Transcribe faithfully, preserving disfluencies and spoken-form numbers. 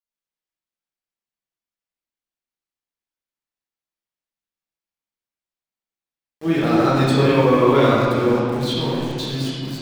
Oui, un un nettoyeur, heu, ouais, un nettoyeur en position, j'utilise